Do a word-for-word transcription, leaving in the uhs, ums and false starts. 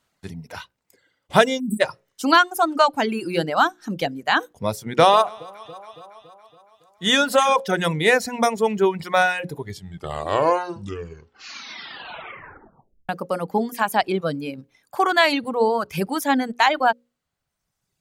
드립니다. 환인제야 중앙선거관리위원회와 함께합니다. 고맙습니다. 이윤석, 전영미의 생방송 좋은 주말 듣고 계십니다. 네. 끝번호 공사사일 번님, 코로나십구로 대구 사는 딸과